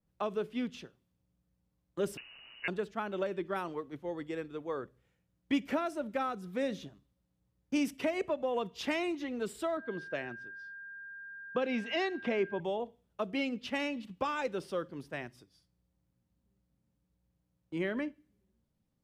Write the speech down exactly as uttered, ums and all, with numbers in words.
of the future. Listen, I'm just trying to lay the groundwork before we get into the Word. Because of God's vision, He's capable of changing the circumstances, but He's incapable of being changed by the circumstances. You hear me?